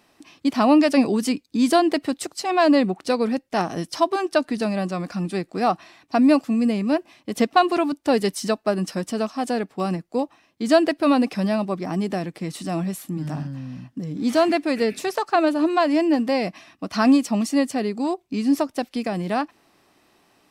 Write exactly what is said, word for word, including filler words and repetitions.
이 당원 개정이 오직 이 전 대표 축출만을 목적으로 했다. 처분적 규정이라는 점을 강조했고요. 반면 국민의힘은 재판부로부터 이제 지적받은 절차적 하자를 보완했고 이 전 대표만을 겨냥한 법이 아니다 이렇게 주장을 했습니다. 음. 네, 이 전 대표 이제 출석하면서 한마디 했는데 뭐 당이 정신을 차리고 이준석 잡기가 아니라